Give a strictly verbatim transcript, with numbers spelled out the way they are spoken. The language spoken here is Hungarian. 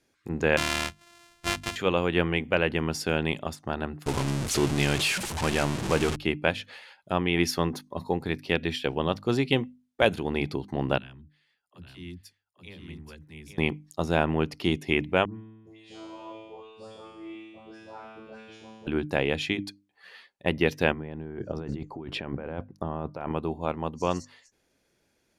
de és valahogyan még belegyömöszölni, azt már nem fogom tudni, hogy hogyan vagyok képes. Ami viszont a konkrét kérdésre vonatkozik, én Pedro Netót mondanám, akit élmény volt nézni az elmúlt két hétben, belül teljesít. Egyértelműen ő az egyik kulcsembere a támadó harmadban.